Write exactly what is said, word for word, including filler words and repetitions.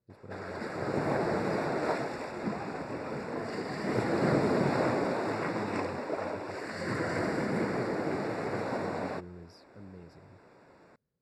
is amazing.